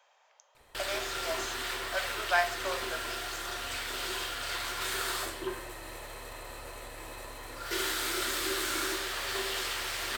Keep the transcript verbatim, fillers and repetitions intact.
It is, yes. A blue bicycle with the wheels.